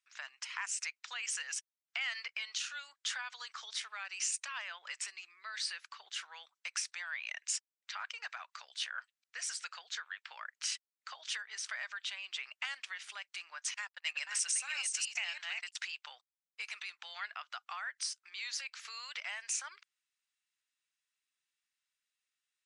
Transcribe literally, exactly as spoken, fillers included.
fantastic places. And in true traveling Culturati style, it's an immersive cultural experience. Talking about culture, this is the Culture Report. Culture is forever changing and reflecting what's happening in the society and with its people. It can be born of the arts, music, food, and some